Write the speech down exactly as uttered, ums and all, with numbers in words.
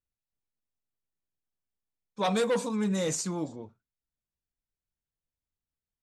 Flamengo ou Fluminense, Hugo?